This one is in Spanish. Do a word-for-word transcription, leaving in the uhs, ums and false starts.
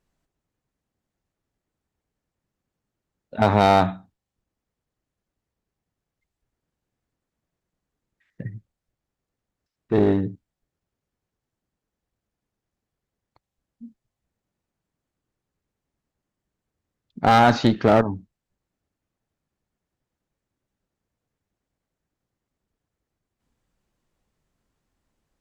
Ajá. Sí. Ah, sí, claro.